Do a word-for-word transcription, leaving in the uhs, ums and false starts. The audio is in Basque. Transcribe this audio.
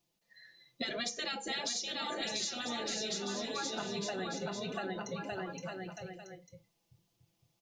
Erbesteratzea zigor edo isolamendu moduan aplika daiteke.